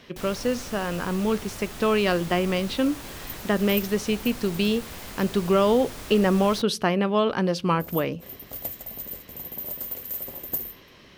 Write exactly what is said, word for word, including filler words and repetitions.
The process and a multi-sectorial dimension that makes the city to be and to grow in a more sustainable and a smart way.